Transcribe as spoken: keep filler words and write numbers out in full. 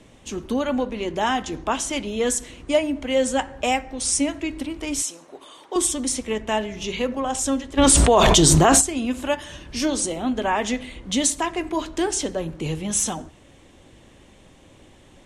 Estrutura, Mobilidade, Parcerias e a empresa Eco cento e trinta e cinco. O subsecretário de Regulação de Transportes da CEINFRA, José Andrade, destaca a importância da intervenção.